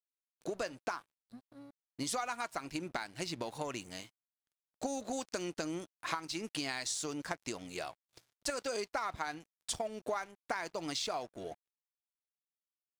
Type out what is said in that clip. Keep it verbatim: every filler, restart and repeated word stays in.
股本大，你说要让它涨停板还是不可能的。咕咕等等，行情行的顺较重要。这个对于大盘冲关带动的效果，